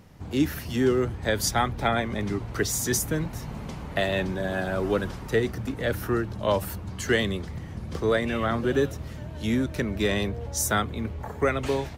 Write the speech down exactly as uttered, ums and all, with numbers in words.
If you have some time and you're persistent and uh, want to take the effort of training, playing around with it, you can gain some incredible